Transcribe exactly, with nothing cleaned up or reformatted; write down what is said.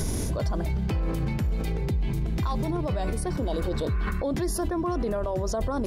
কথা নাই আপোনাৰ বাবে আহিছে সোণালী সুযোগ ঊনত্ৰিশ ছেপ্টেম্বৰত দিনৰ ন বজাৰ পৰা